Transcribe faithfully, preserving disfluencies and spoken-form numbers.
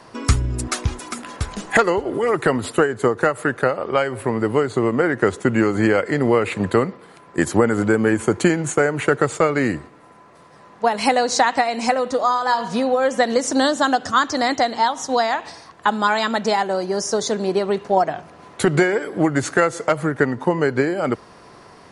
Hello, welcome Straight Talk Africa, live from the Voice of America studios here in Washington. It's Wednesday, May thirteenth. I am Shaka Sali. Well, hello, Shaka, and hello to all our viewers and listeners on the continent and elsewhere. I'm Mariama Diallo, your social media reporter. Today, we'll discuss African comedy and